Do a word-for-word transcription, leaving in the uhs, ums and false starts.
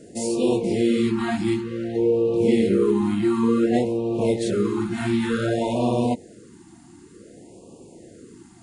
धीमहि धियो यो नः प्रचोदयात्।